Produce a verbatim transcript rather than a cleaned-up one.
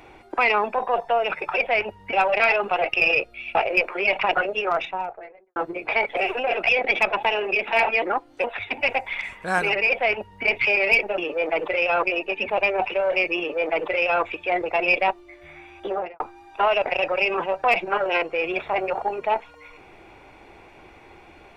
Bueno, un poco todos los que se elaboraron para que eh, pudiera estar conmigo allá por el año dos mil trece. Algunos lo piensan, ya pasaron diez años, ¿no? Claro. De ese, ese evento y de la entrega que, que se hizo acá en Las Flores y de la entrega oficial de Calera. Y bueno, todo lo que recorrimos después, ¿no? Durante diez años juntas.